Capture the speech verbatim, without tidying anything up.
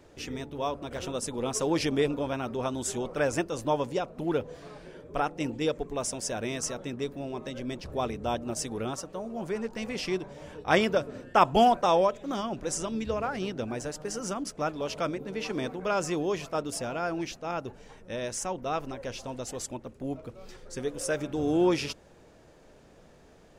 Investimento alto na questão da segurança. Hoje mesmo o governador anunciou trezentas novas viaturas para atender a população cearense, atender com um atendimento de qualidade na segurança. Então o governo ele tem investido. Ainda está bom, está ótimo? Não, precisamos melhorar ainda, mas nós precisamos, claro, logicamente, do investimento. O Brasil hoje, o estado do Ceará, é um estado é, saudável na questão das suas contas públicas. Você vê que o servidor hoje...